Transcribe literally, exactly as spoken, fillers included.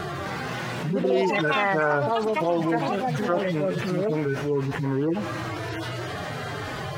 Believe that uh, all will become real.